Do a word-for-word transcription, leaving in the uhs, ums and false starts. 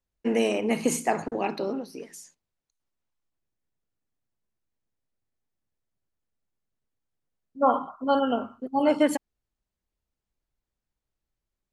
de necesitar jugar todos los días. No, no, no, no, no necesariamente.